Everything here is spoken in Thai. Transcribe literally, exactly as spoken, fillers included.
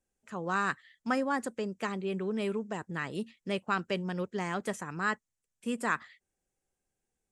ค่ะว่าไม่ว่าจะเป็นการเรียนรู้ในรูปแบบไหนในความเป็นมนุษย์แล้วจะสามารถที่จะ